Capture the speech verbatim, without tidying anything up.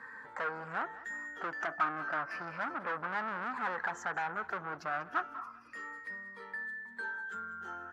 कही है तो इतना पानी काफी है, डूबना नहीं, हल्का सा डालो तो हो जाएगा।